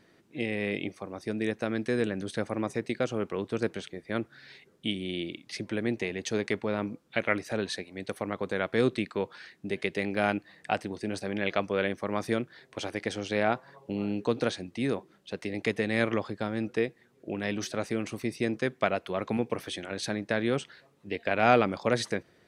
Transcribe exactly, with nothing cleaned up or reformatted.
eh, información directamente de la industria farmacéutica sobre productos de prescripción, y simplemente el hecho de que puedan realizar el seguimiento farmacoterapéutico, de que tengan atribuciones también en el campo de la información, pues hace que eso sea un contrasentido. O sea, tienen que tener lógicamente una ilustración suficiente para actuar como profesionales sanitarios de cara a la mejor asistencia.